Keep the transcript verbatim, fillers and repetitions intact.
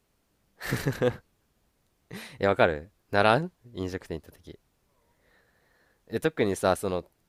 え、わかるならん飲食店行った時。え、特にさ、その、